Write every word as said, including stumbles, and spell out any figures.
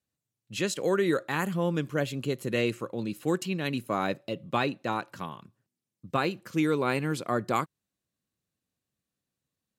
Just order your at-home impression kit today for only fourteen ninety-five at Byte dot com. Byte clear liners are doc-